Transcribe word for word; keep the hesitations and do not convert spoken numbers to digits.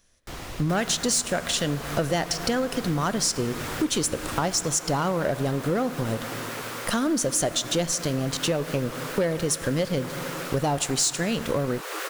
Much destruction of that delicate modesty, which is the priceless dower of young girlhood, comes of such jesting and joking where it is permitted, without restraint or reproach.